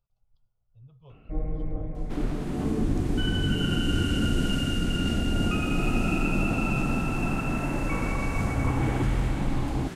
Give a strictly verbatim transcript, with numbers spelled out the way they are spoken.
In the book,